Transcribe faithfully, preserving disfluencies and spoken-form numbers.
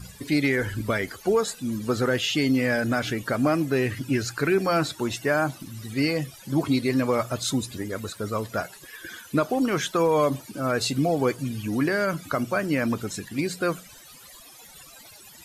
В эфире «Байкпост», возвращение нашей команды из Крыма спустя две, двухнедельного отсутствия, я бы сказал так. Напомню, что седьмого июля компания мотоциклистов